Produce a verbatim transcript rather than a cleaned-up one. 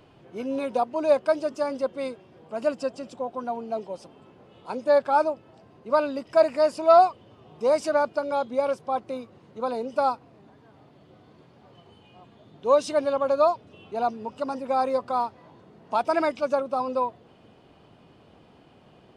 ఇన్ని డబ్బులు ఎక్కడి నుంచి వచ్చాయని చెప్పి ప్రజలు చర్చించుకోకుండా ఉండడం కోసం. అంతేకాదు ఇవాళ లిక్కర్ కేసులో దేశవ్యాప్తంగా బీఆర్ఎస్ పార్టీ ఇవాళ ఎంత దోషిగా నిలబడదో, ఇలా ముఖ్యమంత్రి గారి యొక్క పతనం ఎట్లా జరుగుతూ ఉందో